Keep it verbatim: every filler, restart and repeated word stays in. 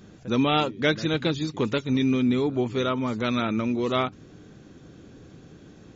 zama gaksi na kan Swiss contact ninno ne o bo fera magana nangora